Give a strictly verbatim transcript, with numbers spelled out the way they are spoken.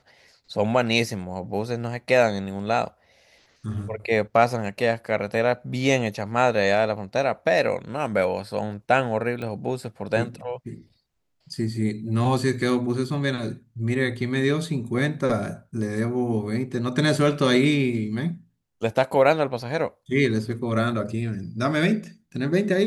Son buenísimos, los buses no se quedan en ningún lado, Ujú. porque pasan aquellas carreteras bien hechas madre allá de la frontera, pero no, veo, son tan horribles los buses por Sí, dentro. sí, sí, sí. No, si es que los buses son bien. Mire, aquí me dio cincuenta, le debo veinte. ¿No tenés suelto ahí, men? ¿Le estás cobrando al pasajero? Sí, le estoy cobrando aquí, men. Dame veinte. ¿Tenés veinte ahí?